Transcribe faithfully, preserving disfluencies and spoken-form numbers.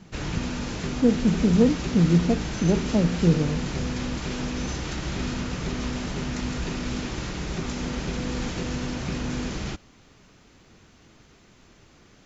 Четвертый сезон, шестьдесят четвёртая серия.